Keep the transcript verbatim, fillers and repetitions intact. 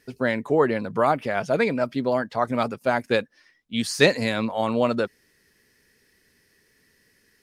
Brand Corey during the broadcast. I think enough people aren't talking about the fact that you sent him on one of the